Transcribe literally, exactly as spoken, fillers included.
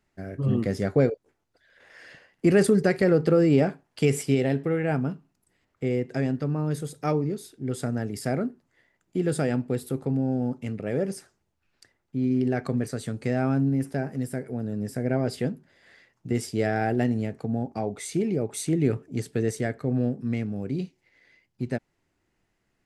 ah, como que Mm. hacía juego. Y resulta que al otro día, que si era el programa, eh, habían tomado esos audios, los analizaron y los habían puesto como en reversa. Y la conversación que daban en esta, en esta, bueno, en esta grabación decía la niña como auxilio, auxilio, y después decía como me morí. Y